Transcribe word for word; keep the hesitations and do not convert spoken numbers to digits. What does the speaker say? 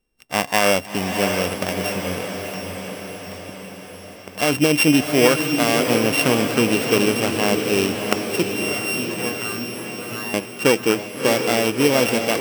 R F being generated by this event. As mentioned before, uh, and as shown in previous videos, I have a filter, but I realized that that